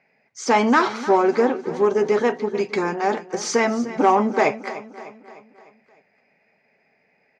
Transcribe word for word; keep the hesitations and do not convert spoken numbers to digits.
Sein Nachfolger wurde der Republikaner Sam Brownback.